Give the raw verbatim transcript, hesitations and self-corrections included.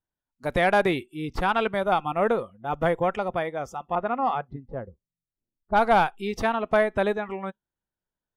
గతేడాది ఈ ఛానల్ మీద మనోడు డెబ్బై కోట్లకు పైగా సంపాదనను ఆర్జించాడు. కాగా ఈ ఛానల్పై తల్లిదండ్రులను